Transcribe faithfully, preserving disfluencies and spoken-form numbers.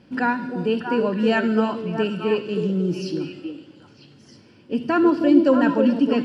de este gobierno desde el inicio. Estamos frente a una política